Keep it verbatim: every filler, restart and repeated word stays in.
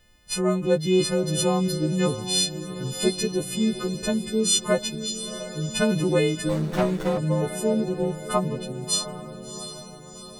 Saranga gave her his arms with notice, inflicted a few contemptuous scratches, and turned away to encounter a more formidable combatant.